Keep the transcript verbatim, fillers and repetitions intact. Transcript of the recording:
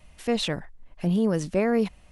Fisher, and he was very